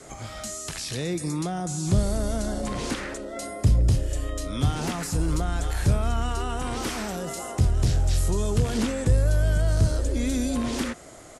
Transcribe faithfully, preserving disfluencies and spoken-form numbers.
Take my money, my house and my cars for one hit of you.